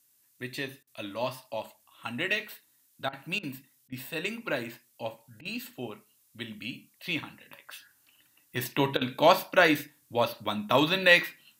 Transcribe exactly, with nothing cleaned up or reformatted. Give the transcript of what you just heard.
which is a loss of one hundred x. That means the selling price of these four will be three hundred x. His total cost price was one thousand x.